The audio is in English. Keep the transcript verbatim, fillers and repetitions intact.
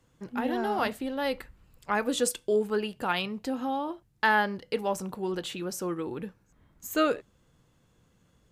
I yeah. don't know. I feel like I was just overly kind to her, and it wasn't cool that she was so rude. So